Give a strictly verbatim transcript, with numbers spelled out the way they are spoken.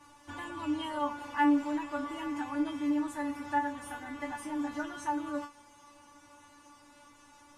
Tengo miedo a ninguna contienda. Hoy nos vinimos a disfrutar al restaurante La Hacienda. Yo los saludo.